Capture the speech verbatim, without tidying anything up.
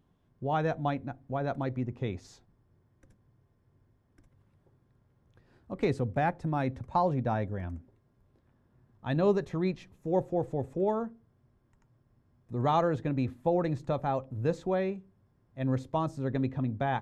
why that might not, why that might be the case. Okay, so back to my topology diagram. I know that to reach four four four four, the router is going to be forwarding stuff out this way, and responses are going to be coming back